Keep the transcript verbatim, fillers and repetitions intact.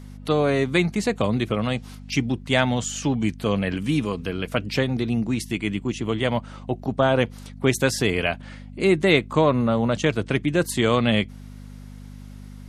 otto e venti secondi, però noi ci buttiamo subito nel vivo delle faccende linguistiche di cui ci vogliamo occupare questa sera, ed è con una certa trepidazione